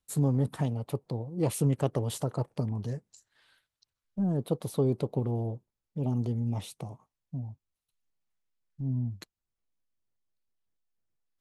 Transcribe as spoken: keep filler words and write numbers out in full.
積むみたいなちょっと休み方をしたかったので、えーちょっとそういうところを選んでみました。うん。うん